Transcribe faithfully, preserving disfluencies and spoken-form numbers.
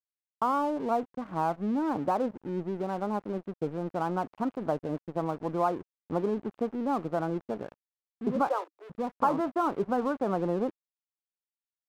I like to have none. That is easy. Then I don't have to make decisions, and I'm not tempted by things because I'm like, well, do I, am I going to eat this cookie? No, because I don't eat sugar. You just my, don't. You just don't. I just don't. It's my birthday. Am I going to eat it?